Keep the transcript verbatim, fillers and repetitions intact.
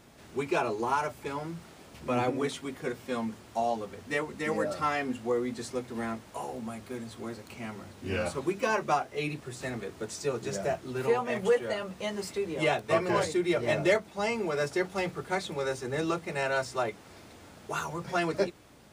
We got a lot of film, but mm-hmm. I wish we could have filmed all of it. There, there yeah. were times where we just looked around, oh my goodness, where's a camera? Yeah. So we got about eighty percent of it, but still just yeah. that little Filming extra. with them in the studio. Yeah, them okay. in the studio. Yeah. And they're playing with us, they're playing percussion with us, and they're looking at us like, wow, we're playing with